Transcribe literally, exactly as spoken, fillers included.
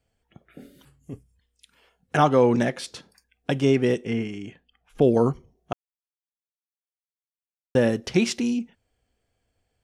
And I'll go next. I gave it a four. I said tasty,